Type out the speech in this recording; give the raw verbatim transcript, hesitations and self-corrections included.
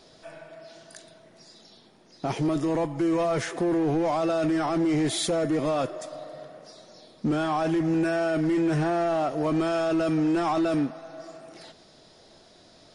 أحمد ربي وأشكره على نعمه السابغات ما علمنا منها وما لم نعلم،